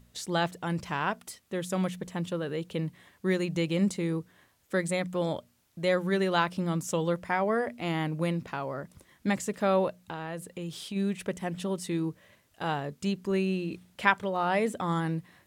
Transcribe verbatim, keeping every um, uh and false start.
just left untapped. There's so much potential that they can really dig into. For example, they're really lacking on solar power and wind power. Mexico has a huge potential to uh, deeply capitalize on